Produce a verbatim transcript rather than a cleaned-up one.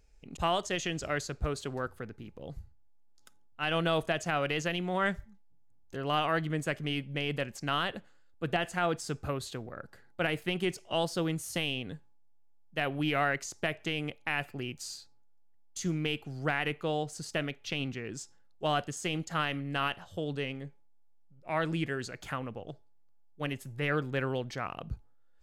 Politicians are supposed to work for the people. I don't know if that's how it is anymore. There are a lot of arguments that can be made that it's not, but that's how it's supposed to work. But I think it's also insane that we are expecting athletes to make radical systemic changes while at the same time not holding our leaders accountable when it's their literal job.